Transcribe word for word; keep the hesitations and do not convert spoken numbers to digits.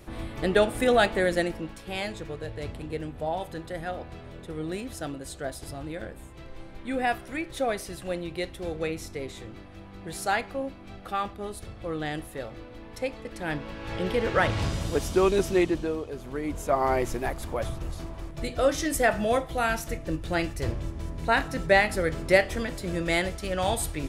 and don't feel like there is anything tangible that they can get involved in to help to relieve some of the stresses on the earth. You have three choices when you get to a waste station: recycle, compost, or landfill. Take the time and get it right. What students need to do is read signs and ask questions. The oceans have more plastic than plankton. Plastic bags are a detriment to humanity and all species.